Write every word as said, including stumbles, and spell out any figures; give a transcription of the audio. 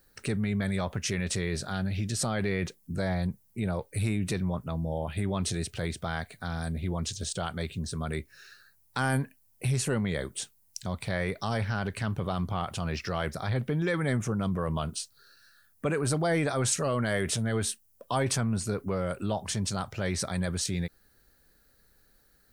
give me many opportunities, and he decided then, you know, he didn't want no more. He wanted his place back, and he wanted to start making some money, and he threw me out. Okay, I had a camper van parked on his drive that I had been living in for a number of months, but it was the way that I was thrown out, and there was items that were locked into that place that I never seen.